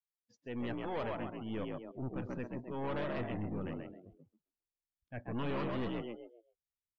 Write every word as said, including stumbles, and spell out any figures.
bestemmiatore di Dio, un persecutore ed un violento. Ecco, noi oggi